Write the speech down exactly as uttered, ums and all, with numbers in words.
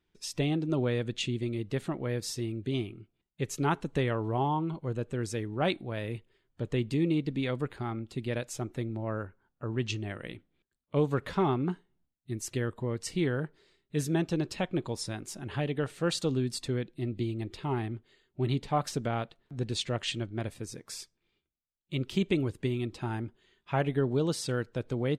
stand in the way of achieving a different way of seeing being. It's not that they are wrong or that there's a right way, but they do need to be overcome to get at something more originary. Overcome, in scare quotes here, is meant in a technical sense, and Heidegger first alludes to it in Being and Time when he talks about the destruction of metaphysics. In keeping with Being and Time, Heidegger will assert that the way